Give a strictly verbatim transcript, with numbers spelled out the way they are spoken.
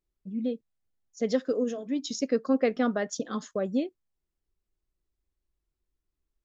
Régulé. C'est-à-dire qu'aujourd'hui, tu sais que quand quelqu'un bâtit un foyer